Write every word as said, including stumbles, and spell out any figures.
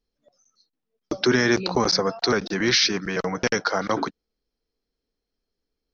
uturere twose abaturage bishimiye umutekano ku